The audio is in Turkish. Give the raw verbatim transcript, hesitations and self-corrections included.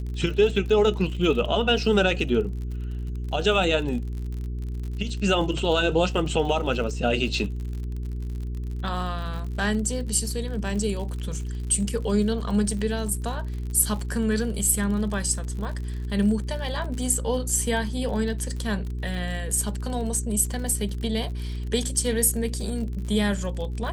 Sürüklene sürüklene orada kurtuluyordu. Ama ben şunu merak ediyorum. Acaba yani hiçbir zaman bu olayla bulaşmayan bir son var mı acaba siyahi için? Aa, bence bir şey söyleyeyim mi? Bence yoktur. Çünkü oyunun amacı biraz da sapkınların isyanını başlatmak. Hani muhtemelen biz o siyahiyi oynatırken e, sapkın olmasını istemesek bile belki çevresindeki in, diğer robotlar